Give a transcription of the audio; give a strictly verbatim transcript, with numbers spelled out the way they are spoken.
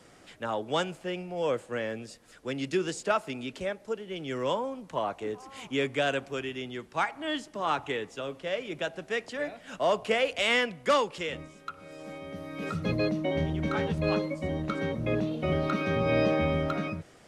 Now, one thing more, friends. When you do the stuffing, you can't put it in your own pockets. You gotta put it in your partner's pockets, okay? You got the picture? Yeah. Okay, and go, kids. In your partner's pockets.